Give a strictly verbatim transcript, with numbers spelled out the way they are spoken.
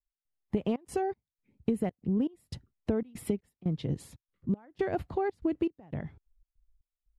The answer is at least thirty-six inches. Larger, of course, would be better.